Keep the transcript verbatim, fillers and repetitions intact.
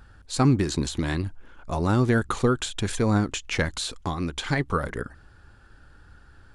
Some businessmen allow their clerks to fill out checks on the typewriter.